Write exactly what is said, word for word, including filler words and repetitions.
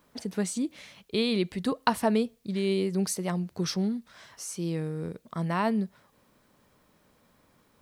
cette fois-ci, et il est plutôt affamé. Il est donc, c'est-à-dire un cochon, c'est euh, un âne.